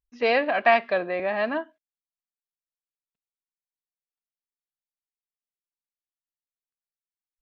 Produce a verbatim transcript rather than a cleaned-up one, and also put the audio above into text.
शेर अटैक कर देगा, है ना।